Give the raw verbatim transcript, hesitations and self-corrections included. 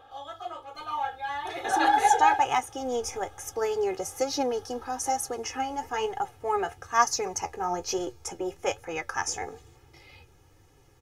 So I'm going to start by asking you to explain your decision-making process when trying to find a form of classroom technology to be fit for your classroom.